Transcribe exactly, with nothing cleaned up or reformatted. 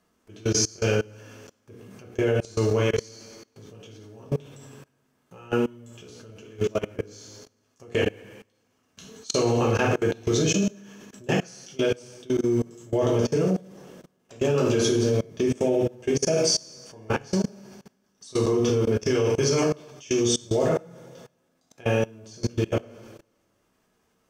reduce uh, the appearance of waves as much as you want. I'm just going to leave it like this. Okay, so I'm happy with the position. Next, let's do water material. Again, I'm just using default presets from Maxim. So go to the Material Wizard, choose water, and simply